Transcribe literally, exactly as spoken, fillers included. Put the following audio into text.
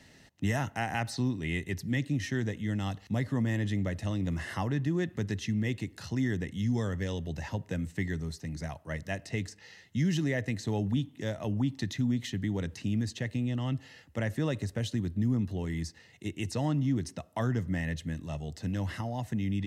Yeah, absolutely. It's making sure that you're not micromanaging by telling them how to do it, but that you make it clear that you are available to help them figure those things out, right? That takes usually, I think, so a week, uh, a week to two weeks should be what a team is checking in on. But I feel like, especially with new employees, it, it's on you. It's the art of management level to know how often you need